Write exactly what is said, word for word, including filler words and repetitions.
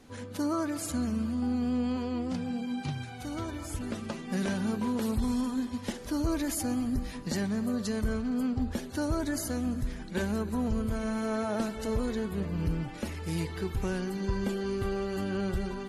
তোর संग তোর संग रहबो मोय তোর संग जन्म जन्म তোর संग रहबो ना तोर बिन एक पल।